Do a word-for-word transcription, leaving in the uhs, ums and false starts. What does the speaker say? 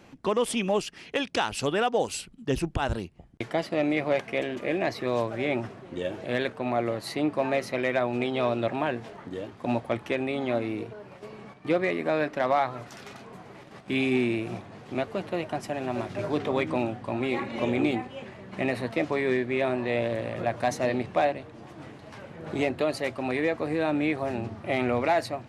Conocimos el caso de la voz de su padre. El caso de mi hijo es que él, él nació bien. Yeah. Él como a los cinco meses él era un niño normal, yeah. como cualquier niño. Y yo había llegado del trabajo y me acuesto a descansar en la máquina. Justo voy con, con, mi, con mi niño. En esos tiempos yo vivía de la casa de mis padres. Y entonces como yo había cogido a mi hijo en, en los brazos,